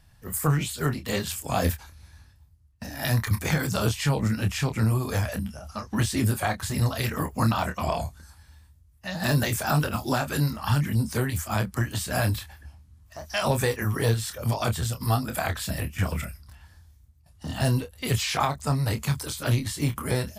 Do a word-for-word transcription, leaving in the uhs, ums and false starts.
the first thirty days of life and compare those children to children who had received the vaccine later or not at all. And they found an eleven thirty-five percent elevated risk of autism among the vaccinated children. And it shocked them. They kept the study secret,